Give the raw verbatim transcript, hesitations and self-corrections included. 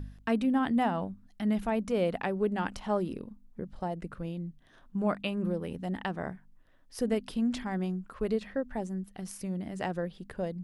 "I do not know, and if I did, I would not tell you," replied the queen, more angrily than ever, so that King Charming quitted her presence as soon as ever he could.